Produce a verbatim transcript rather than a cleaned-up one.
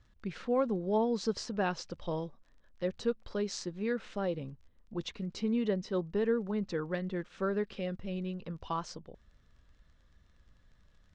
Before the walls of Sebastopol there took place severe fighting, which continued until bitter winter rendered further campaigning impossible.